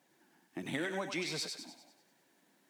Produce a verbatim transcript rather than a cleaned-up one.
And hearing what Jesus